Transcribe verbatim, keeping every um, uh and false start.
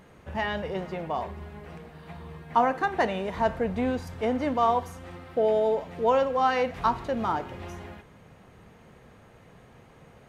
Japan engine valve. Our company has produced engine valves for worldwide aftermarket.